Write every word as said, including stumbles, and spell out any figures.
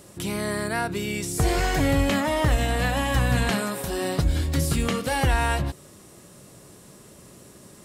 Can I be selfish? It's you that I